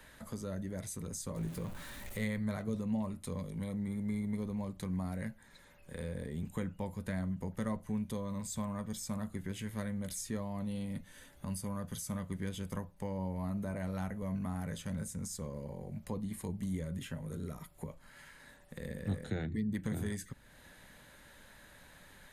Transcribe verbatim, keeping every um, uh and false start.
una cosa diversa dal solito e me la godo molto, mi, mi, mi godo molto il mare eh, in quel poco tempo, però appunto non sono una persona a cui piace fare immersioni, non sono una persona a cui piace troppo andare a largo al mare, cioè nel senso un po' di fobia, diciamo, dell'acqua, eh, okay. Quindi preferisco